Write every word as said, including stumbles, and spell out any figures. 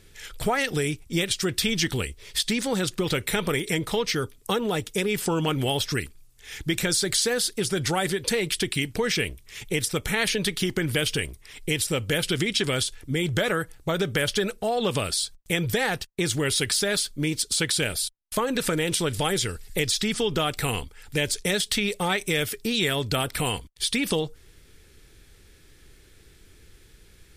Quietly, yet strategically, Stifel has built a company and culture unlike any firm on Wall Street. Because success is the drive it takes to keep pushing. It's the passion to keep investing. It's the best of each of us made better by the best in all of us. And that is where success meets success. Find a financial advisor at Stifel dot com. That's S T I F E L dot com. Stifel